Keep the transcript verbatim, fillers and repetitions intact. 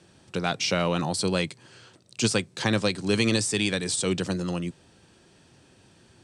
after that show, and also like just like kind of like living in a city that is so different than the one you